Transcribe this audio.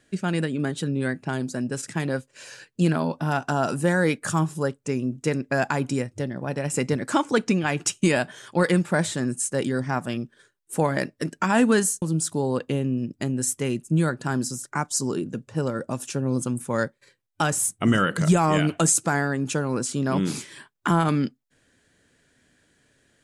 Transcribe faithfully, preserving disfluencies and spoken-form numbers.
Funny that you mentioned New York Times and this kind of, you know, uh, uh, very conflicting din- uh, idea, dinner. Why did I say dinner? Conflicting idea or impressions that you're having for it. And I was in school in, in the States. New York Times was absolutely the pillar of journalism for us America, young, yeah. aspiring journalists, you know. Mm. Um,